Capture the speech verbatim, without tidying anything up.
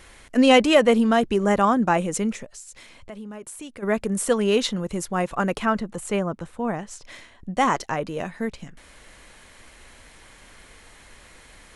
and the idea that he might be led on by his interests, that he might seek a reconciliation with his wife on account of the sale of the forest, that idea hurt him.